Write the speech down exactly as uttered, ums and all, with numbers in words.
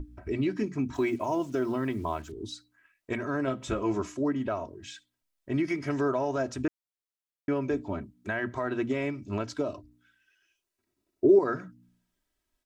And you can complete all of their learning modules and earn up to over forty dollars. And you can convert all that to Bitcoin. You own Bitcoin. Now you're part of the game, and let's go. Or